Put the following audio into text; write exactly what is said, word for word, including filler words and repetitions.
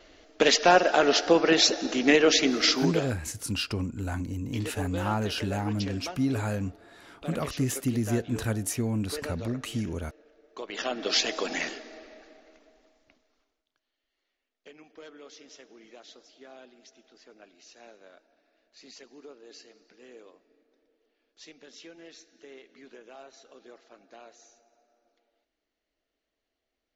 Andere sitzen stundenlang in infernalisch lärmenden Spielhallen und auch die stilisierten Traditionen des Kabuki oder sin seguro de desempleo, sin pensiones de viudedad o de orfandad.